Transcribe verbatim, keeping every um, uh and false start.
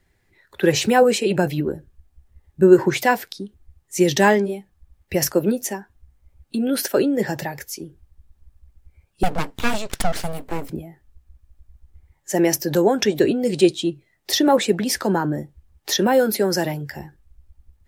które śmiały się i bawiły. Były huśtawki, zjeżdżalnie, piaskownica i mnóstwo innych atrakcji. Jednak Kazik czuł się niepewnie. Zamiast dołączyć do innych dzieci, trzymał się blisko mamy, trzymając ją za rękę.